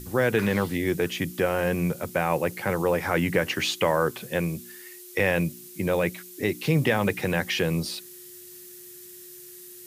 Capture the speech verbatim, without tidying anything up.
read an interview that you'd done about like kind of really how you got your start, and and you know, like it came down to connections.